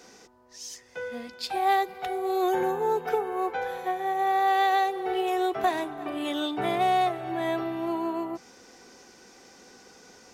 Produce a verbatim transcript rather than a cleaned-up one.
Sejak dulu ku panggil-panggil